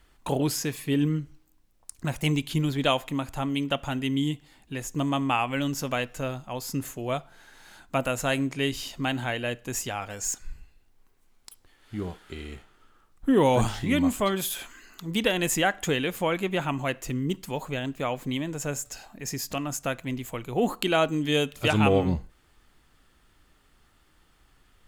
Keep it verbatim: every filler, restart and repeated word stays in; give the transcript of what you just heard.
große Film, nachdem die Kinos wieder aufgemacht haben wegen der Pandemie, lässt man mal Marvel und so weiter außen vor, war das eigentlich mein Highlight des Jahres. Ja, eh. Ja, jedenfalls wieder eine sehr aktuelle Folge. Wir haben heute Mittwoch, während wir aufnehmen. Das heißt, es ist Donnerstag, wenn die Folge hochgeladen wird. Wir also haben morgen.